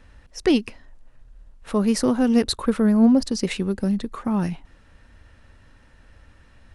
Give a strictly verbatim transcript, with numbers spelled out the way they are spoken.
"Speak," for he saw her lips quivering almost as if she were going to cry.